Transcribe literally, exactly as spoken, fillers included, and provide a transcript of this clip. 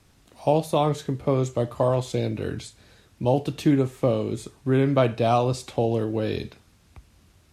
All songs composed by Carl Sanders. Multitude of Foes, written by Dallas Toler Wade.